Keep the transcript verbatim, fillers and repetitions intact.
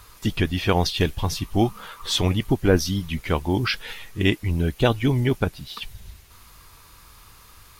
Les diagnostics différentiels principaux sont l'hypoplasie du cœur gauche et une cardiomyopathie.